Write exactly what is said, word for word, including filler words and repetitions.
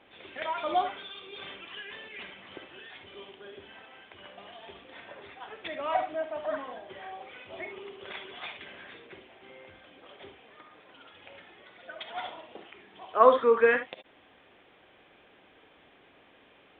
Hello? This nigga always mess up the home. Old school, good.